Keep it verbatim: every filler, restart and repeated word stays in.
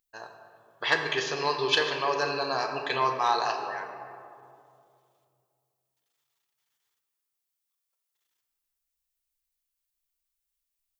باحب كريستيانو رونالدو وشايف إن هو ده اللي أنا ممكن أقعد معاه على القهوة يعني.